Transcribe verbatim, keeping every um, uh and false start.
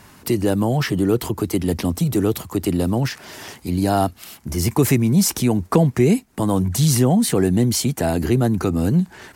côté de la Manche et de l'autre côté de l'Atlantique, de l'autre côté de la Manche, il y a des écoféministes qui ont campé pendant dix ans sur le même site à Agreement Common